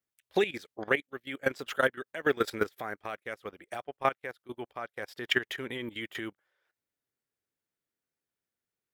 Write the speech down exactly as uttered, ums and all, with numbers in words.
Please rate, review, and subscribe if you're ever listening to this fine podcast, whether it be Apple Podcasts, Google Podcasts, Stitcher, TuneIn, YouTube.